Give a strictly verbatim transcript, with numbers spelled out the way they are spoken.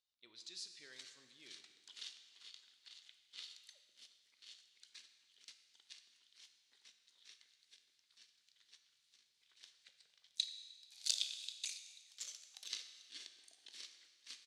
It was disappearing from view.